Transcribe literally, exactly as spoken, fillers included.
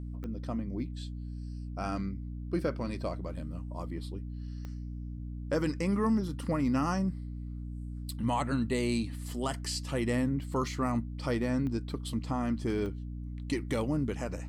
in the coming weeks. Um, we've had plenty to talk about him, though, obviously. Evan Ingram is a twenty-nine. Modern day flex tight end, first round tight end that took some time to get going, but had a